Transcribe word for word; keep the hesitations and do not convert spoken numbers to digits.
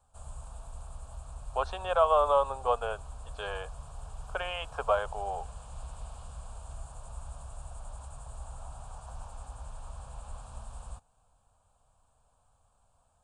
머신이라는 거는 이제 크리에이트 말고